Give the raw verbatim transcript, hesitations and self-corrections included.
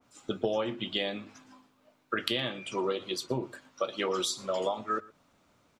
The boy began began to read his book, but he was no longer